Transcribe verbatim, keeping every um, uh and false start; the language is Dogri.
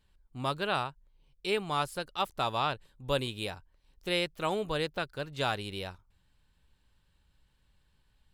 मगरा, एह् मासक हफ्तावार बनी गेआ ते त्र'ऊं ब'रें तक्कर जारी रेहा।